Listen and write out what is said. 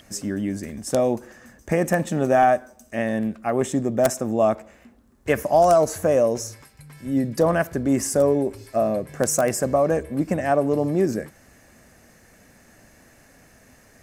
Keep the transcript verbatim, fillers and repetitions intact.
you're using. So pay attention to that, and I wish you the best of luck. If all else fails, you don't have to be so uh, precise about it. We can add a little music.